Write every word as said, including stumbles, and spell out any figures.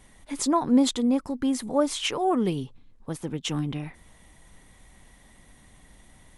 "It's not Mister Nickleby's voice, surely," was the rejoinder.